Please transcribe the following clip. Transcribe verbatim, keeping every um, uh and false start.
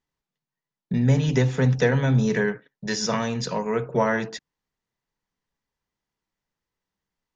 Many different thermometer designs are required to